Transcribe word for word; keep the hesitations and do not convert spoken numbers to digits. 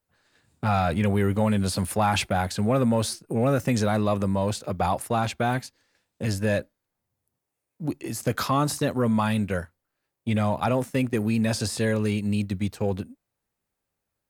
uh, you know, we were going into some flashbacks, and one of the most, one of the things that I love the most about flashbacks is that it's the constant reminder. You know, I don't think that we necessarily need to be told